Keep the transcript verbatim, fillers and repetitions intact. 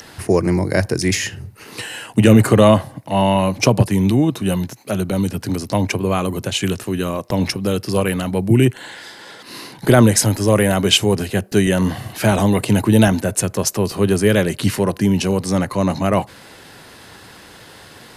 forni magát ez is. Ugye amikor a, a csapat indult, ugye amit előbb említettünk, az a tankcsapda válogatás, illetve ugye a tankcsapda előtt az arénában a buli, akkor emlékszem, hogy az arénában is volt egy-kettő ilyen felhang, akinek ugye nem tetszett azt, hogy azért elég kiforrott image volt a zenekarnak már a